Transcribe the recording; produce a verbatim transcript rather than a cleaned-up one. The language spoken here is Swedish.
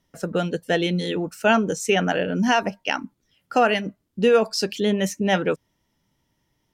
Förbundet väljer ny ordförande senare den här veckan. Karin, du är också klinisk neuro.